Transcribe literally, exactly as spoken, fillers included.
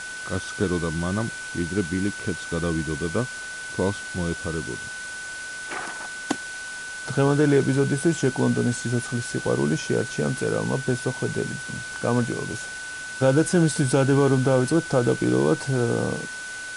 გასცქეროდა მანამ, ვიდრე ბილი ქედს გადავიდოდა და თვალს მოეფარებოდა. დღევანდელი ეპიზოდისთვის ჯეკ ლონდონის სიცოცხლის სიყვარული შეარჩია მწერალმა ბესო ხვედელიძემ. გამარჯობა ბესო. გადაცემისთვის მზადება რომ დავიწყოთ თავდაპირველად